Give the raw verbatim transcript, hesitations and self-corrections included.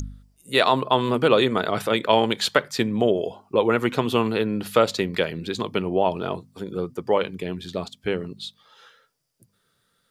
Yeah, I'm I'm a bit like you, mate. I think I'm expecting more. Like whenever he comes on in the first team games, it's not been a while now. I think the the Brighton game was his last appearance.